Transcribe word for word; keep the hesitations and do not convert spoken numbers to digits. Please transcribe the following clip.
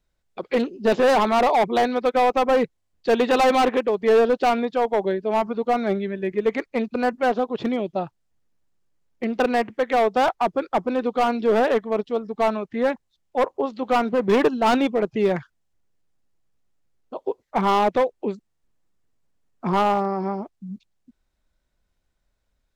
अब इन जैसे हमारा ऑफलाइन में तो क्या होता है भाई, चली चलाई मार्केट होती है, जैसे चांदनी चौक हो गई तो वहां पे दुकान महंगी मिलेगी, लेकिन इंटरनेट पे ऐसा कुछ नहीं होता। इंटरनेट पे क्या होता है, अपन अपनी दुकान जो है एक वर्चुअल दुकान होती है, और उस दुकान पे भीड़ लानी पड़ती है। तो उ- हाँ तो उस हाँ हाँ